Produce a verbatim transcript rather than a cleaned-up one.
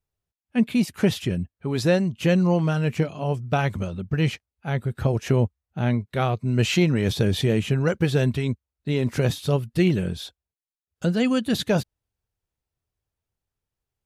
and Keith Christian, who was then General Manager of BAGMA, the British Agricultural and Garden Machinery Association, representing the interests of dealers. And they were discussing